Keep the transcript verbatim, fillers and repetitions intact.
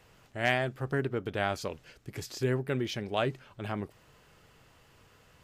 And prepare to be bedazzled, because today we're going to be shedding light on how